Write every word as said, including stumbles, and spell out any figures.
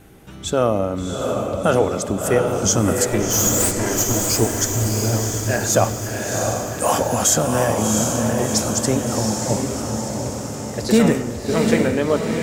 Så, øhm, og så var der stue fem, og sådan noget forskelligt. Ja. Så, og, og så er en, en slags ting. Og, og, altså, det er det. Det er nogle ting, der er nemmere